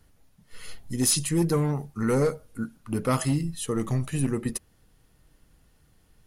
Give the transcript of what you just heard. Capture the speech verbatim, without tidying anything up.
Il est situé dans le de Paris, sur le campus de l'hôpital.